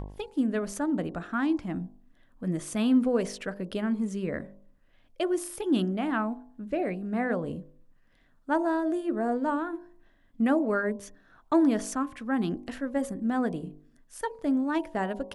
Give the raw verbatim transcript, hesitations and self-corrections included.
thinking there was somebody behind him, when the same voice struck again on his ear. It was singing now, very merrily. La la li ra la. No words, only a soft running, effervescent melody, something like that of a